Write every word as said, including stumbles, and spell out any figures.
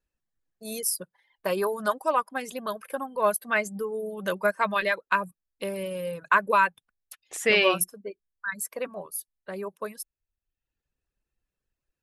Isso. Daí eu não coloco mais limão, porque eu não gosto mais do do guacamole a a eh, aguado. Eu Sei. gosto dele mais cremoso. Daí eu ponho